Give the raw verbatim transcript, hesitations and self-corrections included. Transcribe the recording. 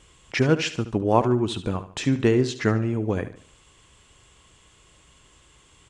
judged that the water was about two days' journey away.